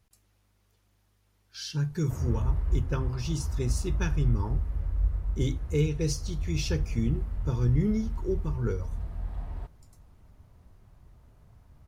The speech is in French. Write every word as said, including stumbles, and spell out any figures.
Chaque voix est enregistrée séparément et est restituée chacune par un unique haut-parleur.